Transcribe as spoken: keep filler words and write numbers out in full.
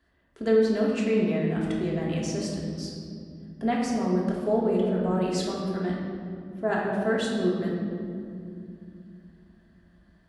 for there was no tree near enough to be of any assistance. The next moment the full weight of her body swung from it, for at her first movement,